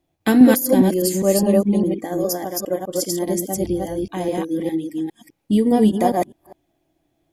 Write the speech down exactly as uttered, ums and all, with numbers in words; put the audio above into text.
Ambos cambios fueron implementados para proporcionar estabilidad aerodinámica y un hábitat